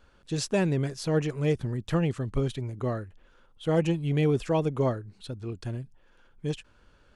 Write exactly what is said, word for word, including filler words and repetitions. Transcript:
Just then they met Sergeant Latham returning from posting the guard. "Sergeant, you may withdraw the guard," said the lieutenant. "Mister